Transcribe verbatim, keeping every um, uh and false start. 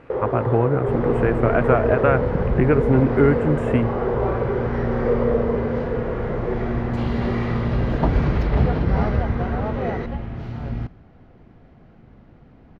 arbejde hurtigere, som du sagde før? Altså, er der, ligger der sådan en urgency?